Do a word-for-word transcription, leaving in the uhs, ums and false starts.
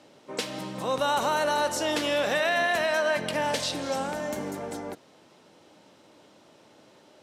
All the highlights in your hair that catch your eye.